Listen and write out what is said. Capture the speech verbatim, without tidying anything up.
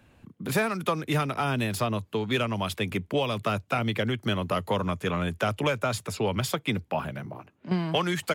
sehän on nyt on ihan ääneen sanottu viranomaistenkin puolelta, että tämä mikä nyt meillä on tämä koronatilanne, niin tämä tulee tästä Suomessakin pahenemaan. Mm. On yhtä